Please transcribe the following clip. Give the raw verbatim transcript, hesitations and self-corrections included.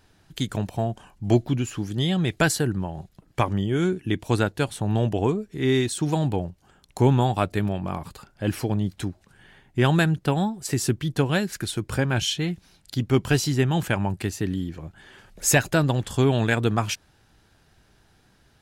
qui comprend beaucoup de souvenirs, mais pas seulement. Parmi eux, les prosateurs sont nombreux et souvent bons. Comment rater Montmartre ? Elle fournit tout. Et en même temps, c'est ce pittoresque, ce pré-mâché, qui peut précisément faire manquer ces livres. Certains d'entre eux ont l'air de marcher